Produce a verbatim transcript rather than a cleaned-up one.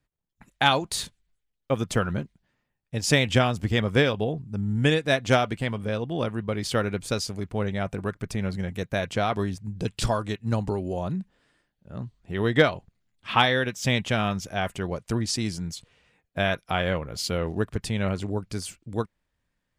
out of the tournament and Saint John's became available, the minute that job became available, everybody started obsessively pointing out that Rick Pitino is going to get that job, or he's the target number one. Well, here we go. Hired at Saint John's after, what, three seasons at Iona. So Rick Pitino has worked his worked